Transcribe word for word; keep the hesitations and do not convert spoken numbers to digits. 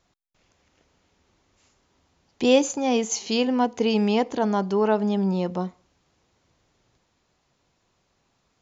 песня из фильма три метра над уровнем неба